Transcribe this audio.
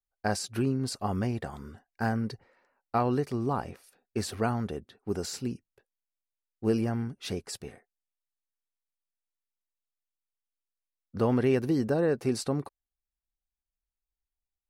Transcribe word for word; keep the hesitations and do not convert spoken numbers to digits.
as dreams are made on, and our little life is rounded with a sleep. William Shakespeare. De red vidare tills de